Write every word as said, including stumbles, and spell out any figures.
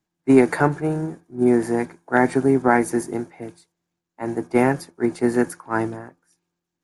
The accompanying music gradually rises in pitch and the dance reaches its climax.